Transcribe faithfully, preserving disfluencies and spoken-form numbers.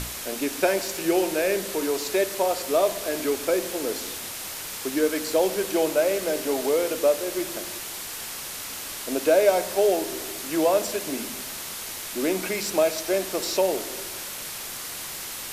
and give thanks to your name for your steadfast love and your faithfulness, for you have exalted your name and your word above everything. On the day I called, you answered me. You increased my strength of soul.